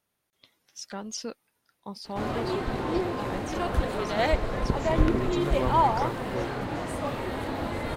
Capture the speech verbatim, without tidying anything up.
Das ganze Ensemble sowie die einzelnen Phasen des Konzerts sind in Silber gehalten.